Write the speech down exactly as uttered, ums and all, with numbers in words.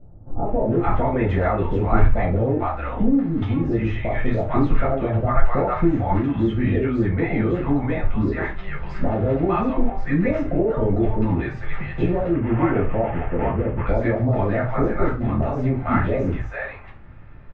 Atualmente realos vai como padrão quinze gigas de espaço gratuito para guardar fotos, vídeos, e-mails, documentos e arquivos. Mas alguns itens não contam desse limite. O guarda-roupa, por exemplo, podem armazenar quantas imagens quiserem.